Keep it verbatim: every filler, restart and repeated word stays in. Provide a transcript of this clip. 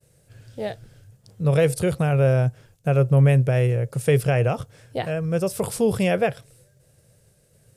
Ja. Nog even terug naar, de, naar dat moment bij uh, Café Vrijdag. Ja. Uh, met wat voor gevoel ging jij weg?